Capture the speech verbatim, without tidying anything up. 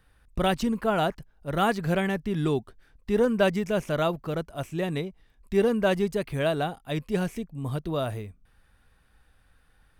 प्राचीन काळात राजघराण्यातील लोक तिरंदाजीचा सराव करत असल्याने तिरंदाजीच्या खेळाला ऐतिहासिक महत्त्व आहे.